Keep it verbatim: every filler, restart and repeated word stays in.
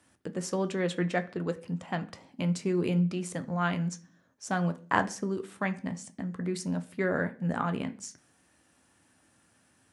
but the soldier is rejected with contempt in two indecent lines, sung with absolute frankness and producing a furor in the audience.